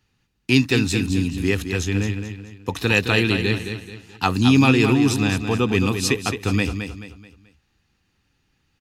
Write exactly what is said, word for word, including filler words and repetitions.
Intenzivní dvě vteřiny, po které tajili dech a vnímali různé podoby noci a tmy.